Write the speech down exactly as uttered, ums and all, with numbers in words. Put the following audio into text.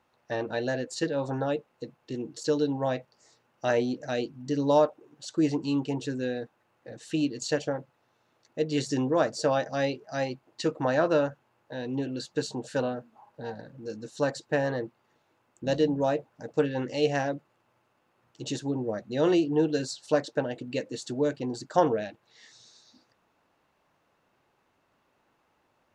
and I let it sit overnight. It didn't, still didn't write. I, I did a lot, squeezing ink into the uh, feed, et cetera. It just didn't write. So I, I, I took my other uh, Nautilus piston filler, uh, the, the Flex pen, and that didn't write. I put it in Ahab. It just wouldn't write. The only Nautilus Flex pen I could get this to work in is the Conrad.